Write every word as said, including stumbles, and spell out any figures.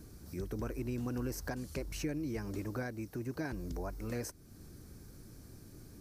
YouTuber ini menuliskan caption yang diduga ditujukan buat Les